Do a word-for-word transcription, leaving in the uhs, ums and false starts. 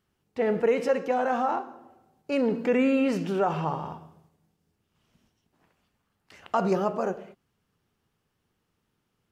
Temperature क्या रहा? Increased रहा। अब यहां पर